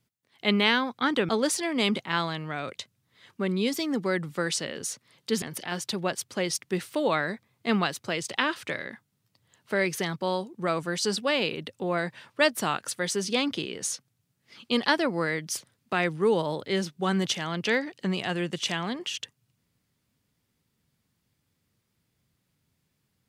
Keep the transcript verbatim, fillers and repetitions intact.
And now, on to a listener named Alan wrote, when using the word versus, distance as to what's placed before and what's placed after. For example, Roe versus Wade, or Red Sox versus Yankees. In other words, by rule, is one the challenger and the other the challenged?